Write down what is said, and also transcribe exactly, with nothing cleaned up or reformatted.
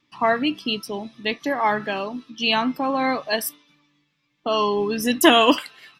Harvey Keitel, Victor Argo, Giancarlo Esposito,